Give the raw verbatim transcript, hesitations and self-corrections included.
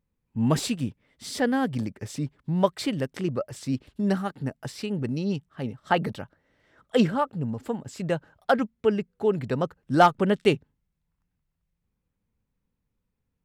ꯃꯁꯤꯒꯤ ꯁꯅꯥꯒꯤ ꯂꯤꯛ ꯑꯁꯤ ꯃꯛꯁꯤꯜꯂꯛꯂꯤꯕ ꯑꯁꯤ ꯅꯍꯥꯛꯅ ꯑꯁꯦꯡꯕꯅꯤ ꯍꯥꯏꯅ ꯍꯥꯏꯒꯗ꯭ꯔꯥ? ꯑꯩꯍꯥꯛꯅ ꯃꯐꯝ ꯑꯁꯤꯗ ꯑꯔꯨꯞꯄ ꯂꯤꯛ-ꯀꯣꯟꯒꯤꯗꯃꯛ ꯂꯥꯛꯄ ꯅꯠꯇꯦ!